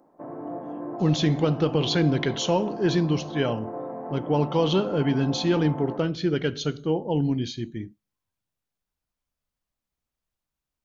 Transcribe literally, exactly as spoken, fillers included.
Un cinquanta per cent d'aquest sòl és industrial, la qual cosa evidencia la importància d'aquest sector al municipi.